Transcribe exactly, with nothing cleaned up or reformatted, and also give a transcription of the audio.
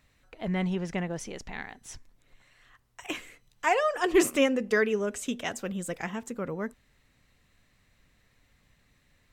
And then he was going to go see his parents. I, I don't understand the dirty looks he gets when he's like, I have to go to work.